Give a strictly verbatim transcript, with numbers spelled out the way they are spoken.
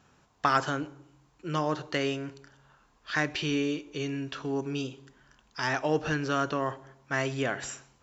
but not being happy into me. I opened the door my ears.